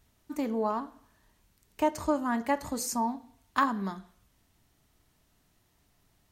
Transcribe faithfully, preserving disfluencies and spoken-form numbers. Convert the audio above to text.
Saint-Éloi, quatre-vingts, quatre cents Ham